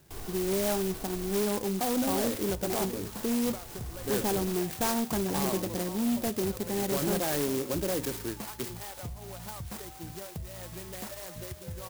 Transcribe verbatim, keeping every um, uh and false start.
videos en Instagram video, un post y lo puedes compartir, usa los mensajes cuando la gente te pregunta, tienes que tener eso. When did I, when did I just